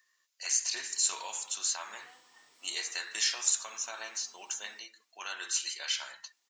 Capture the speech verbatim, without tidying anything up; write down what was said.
Es trifft so oft zusammen, wie es der Bischofskonferenz notwendig oder nützlich erscheint.